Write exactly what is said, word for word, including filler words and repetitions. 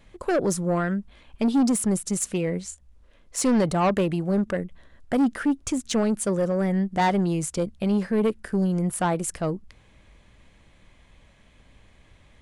Quilt was warm, and he dismissed his fears. Soon the doll baby whimpered, but he creaked his joints a little, and that amused it, and he heard it cooing inside his coat.